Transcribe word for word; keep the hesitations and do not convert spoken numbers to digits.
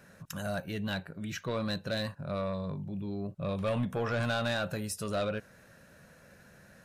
Jednak výškové metre budú veľmi požehnané a takisto záverečné